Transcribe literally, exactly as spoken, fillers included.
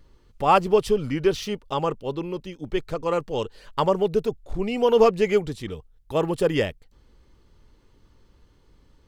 পাঁচ বছর লিডারশিপ আমার পদোন্নতি উপেক্ষা করার পর আমার মধ্যে তো খুনী মনোভাব জেগে উঠেছিল। কর্মচারী এক